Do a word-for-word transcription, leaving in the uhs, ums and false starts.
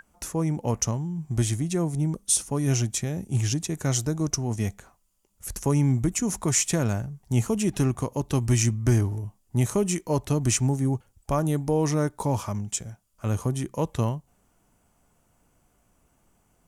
Twoim oczom, byś widział w nim swoje życie i życie każdego człowieka. W Twoim byciu w Kościele nie chodzi tylko o to, byś był. Nie chodzi o to, byś mówił: Panie Boże, kocham Cię. Ale chodzi o to,